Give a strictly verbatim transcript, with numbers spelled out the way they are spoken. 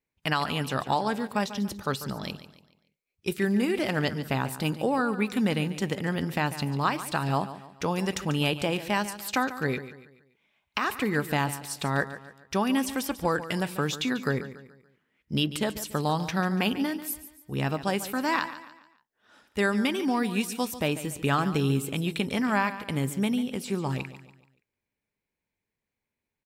and I'll answer all of your questions personally. If you're new to intermittent fasting or recommitting to the intermittent fasting lifestyle, join the twenty-eight day Fast Start group. After your fast start, join us for support in the first year group. Need tips for long-term maintenance? We have a place for that. There are many more useful spaces beyond these, and you can interact in as many as you like.